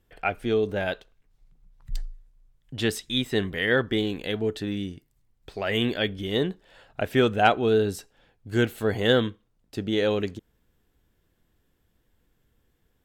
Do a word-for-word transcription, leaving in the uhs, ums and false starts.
I feel that just Ethan Bear being able to be playing again, I feel that was good for him to be able to get